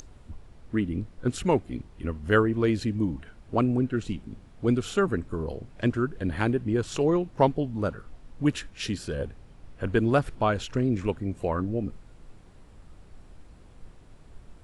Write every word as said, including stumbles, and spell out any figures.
reading and smoking in a very lazy mood one winter's evening, when the servant girl entered and handed me a soiled, crumpled letter, which, she said, had been left by a strange-looking foreign woman.